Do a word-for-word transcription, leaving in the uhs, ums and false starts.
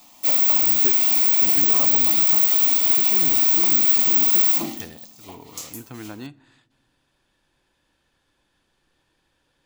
이백십일 번 만나서 칠십육 승 육십이 무 칠십삼 패로 인터밀란이